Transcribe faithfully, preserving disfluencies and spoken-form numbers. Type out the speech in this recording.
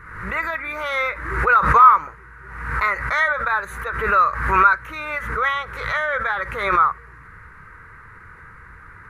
bigger we had with Obama. And everybody stepped it up. From my kids, grandkids, everybody came out.